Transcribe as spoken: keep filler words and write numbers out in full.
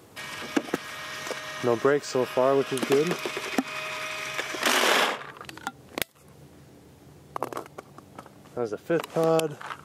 No brakes so far, which is good. That was the fifth pod.